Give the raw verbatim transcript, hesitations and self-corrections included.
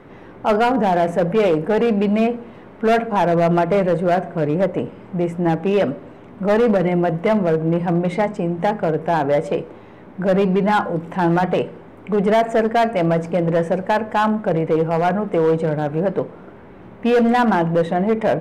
અગાઉ ધારાસભ્યએ ગરીબીને પ્લોટ ફાળવવા માટે રજૂઆત કરી હતી। દેશના પીએમ ગરીબ અને મધ્યમ વર્ગની હંમેશા ચિંતા કરતા આવ્યા છે। ગરીબીના ઉત્થાન માટે ગુજરાત સરકાર તેમજ કેન્દ્ર સરકાર કામ કરી રહી હોવાનું તેઓએ જણાવ્યું હતું। પીએમના માર્ગદર્શન હેઠળ